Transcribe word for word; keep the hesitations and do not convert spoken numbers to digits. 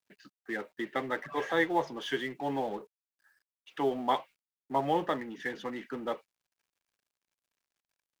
ずっとやっていたんだけど、最後はその主人公の人を、ま、守るために戦争に行くんだっ